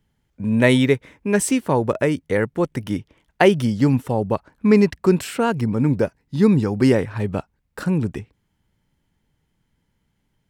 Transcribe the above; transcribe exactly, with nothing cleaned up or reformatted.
ꯅꯩꯔꯦ! ꯉꯁꯤ ꯐꯥꯎꯕ ꯑꯩ ꯑꯦꯌꯔꯄꯣꯔꯠꯇꯒꯤ ꯑꯩꯒꯤ ꯌꯨꯝ ꯐꯥꯎꯕ ꯃꯤꯅꯤꯠ ꯀꯨꯟꯊ꯭ꯔꯥꯒꯤ ꯃꯅꯨꯡꯗ ꯌꯨꯝ ꯌꯧꯕ ꯌꯥꯏ ꯍꯥꯏꯕ ꯈꯪꯂꯨꯗꯦ꯫